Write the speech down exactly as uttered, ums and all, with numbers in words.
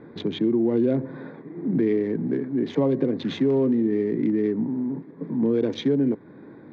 La sociedad uruguaya de, de, de suave transición y de, y de moderación en los